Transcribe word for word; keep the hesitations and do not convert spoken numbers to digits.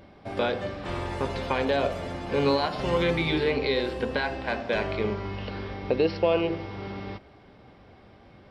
but we'll have to find out. And the last one we're going to be using is the backpack vacuum. Now this one